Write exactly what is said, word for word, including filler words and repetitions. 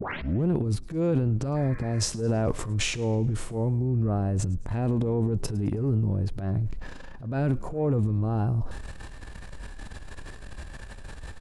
When it was good and dark, I slid out from shore before moonrise and paddled over to the Illinois bank, about a quarter of a mile.